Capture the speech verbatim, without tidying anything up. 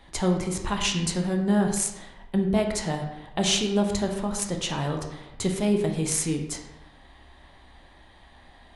told his passion to her nurse, and begged her, as she loved her foster child, to favour his suit.